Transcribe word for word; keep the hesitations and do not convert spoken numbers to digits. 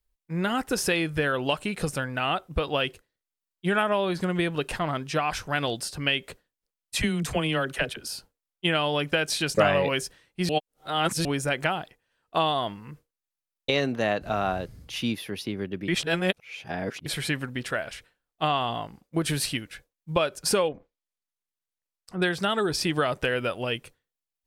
not to say they're lucky, because they're not, but like you're not always going to be able to count on Josh Reynolds to make two twenty-yard catches. You know, like that's just right. not always. He's always that guy. Um, and that uh, Chiefs receiver to be and the Chiefs receiver to be trash, um, which was huge. But so there's not a receiver out there that like